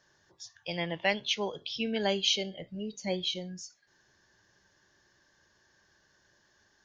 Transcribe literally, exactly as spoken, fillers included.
in an eventual accumulation of mutations